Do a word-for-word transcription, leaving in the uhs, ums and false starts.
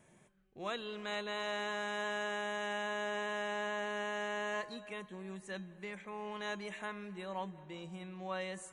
والملائكة يسبحون بحمد ربهم ويستغفرون